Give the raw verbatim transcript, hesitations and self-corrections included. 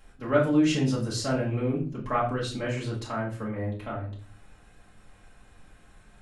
The revolutions of the sun and moon, the properest measures of time for mankind.